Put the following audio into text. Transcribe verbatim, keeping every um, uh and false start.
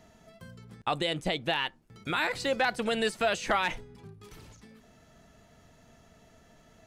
I'll then take that. Am I actually about to win this first try?